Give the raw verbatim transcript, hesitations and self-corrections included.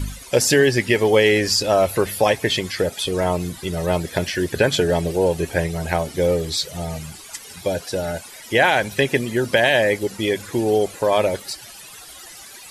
a series of giveaways uh, for fly fishing trips around, you know, around the country, potentially around the world, depending on how it goes. Um, but uh, yeah, I'm thinking your bag would be a cool product